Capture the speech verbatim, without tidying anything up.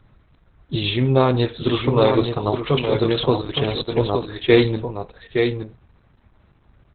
I zimna, niewzruszona jego stanowczość odniosła zwycięstwo nad chwiejnym.